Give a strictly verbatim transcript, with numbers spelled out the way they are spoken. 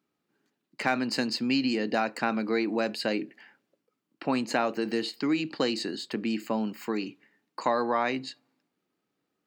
common sense media dot com, a great website, points out that there's three places to be phone free: car rides,